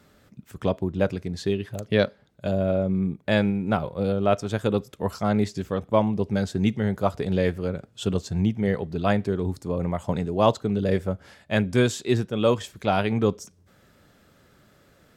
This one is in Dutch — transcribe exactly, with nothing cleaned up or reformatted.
verklappen hoe het letterlijk in de serie gaat. Ja. Um, en nou, uh, laten we zeggen dat het organisch ervan kwam dat mensen niet meer hun krachten inleveren, zodat ze niet meer op de Lion Turtle hoeven te wonen, maar gewoon in de wilds kunnen leven. En dus is het een logische verklaring dat